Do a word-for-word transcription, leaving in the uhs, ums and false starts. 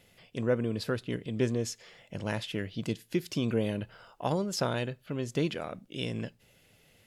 in revenue in his first year in business. And last year he did fifteen grand all on the side from his day job in